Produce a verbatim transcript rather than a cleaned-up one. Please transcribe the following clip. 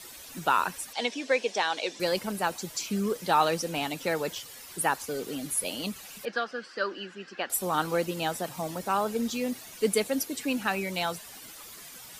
box. And if you break it down, it really comes out to two dollars a manicure, which is absolutely insane. It's also so easy to get salon-worthy nails at home with Olive and June. The difference between how your nails